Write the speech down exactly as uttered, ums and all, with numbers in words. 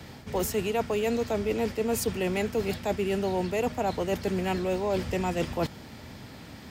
O seguir apoyando también el tema del suplemento que está pidiendo Bomberos para poder terminar luego el tema del cuarto.